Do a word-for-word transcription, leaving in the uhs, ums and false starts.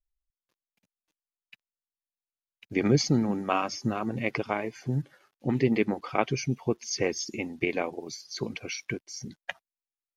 Wir müssen nun Maßnahmen ergreifen, um den demokratischen Prozess in Belarus zu unterstützen.